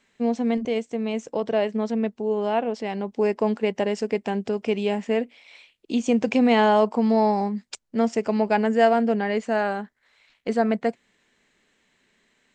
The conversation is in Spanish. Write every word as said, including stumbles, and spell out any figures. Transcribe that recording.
Lastimosamente este mes otra vez no se me pudo dar, o sea, no pude concretar eso que tanto quería hacer y siento que me ha dado como, no sé, como ganas de abandonar esa, esa meta